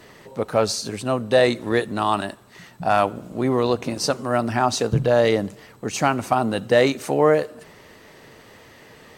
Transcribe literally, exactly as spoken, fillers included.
because there's no date written on it. Uh, we were looking at something around the house the other day, and we're trying to find the date for it.